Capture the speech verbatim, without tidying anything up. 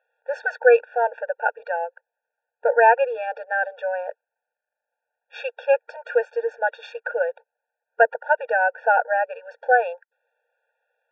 This was great fun for the puppy dog, but Raggedy Ann did not enjoy it. She kicked and twisted as much as she could, but the puppy dog thought Raggedy was playing.